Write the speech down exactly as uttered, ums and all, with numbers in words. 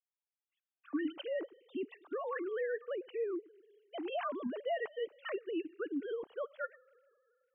The kid keeps growing lyrically too, and the album is edited tightly with little filters.